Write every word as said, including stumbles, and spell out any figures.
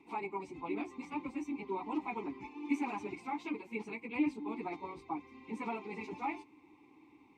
finding promising polymers, we start processing into a monofiber membrane. This have an athletic structure with a thin selective layer supported by a porous part. In several optimization trials,